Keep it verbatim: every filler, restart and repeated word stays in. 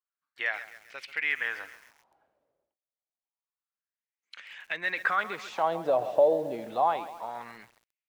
Yeah, that's pretty amazing. And then it kind of shines a whole new light on